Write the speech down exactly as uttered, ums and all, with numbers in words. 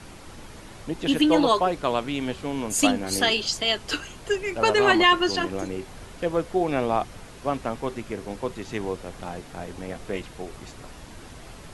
Nyt jos et ollut paikalla viime sunnuntaina, niin niin se voi kuunnella Vantaan kotikirkon kotisivulta tai, tai meidän Facebookista.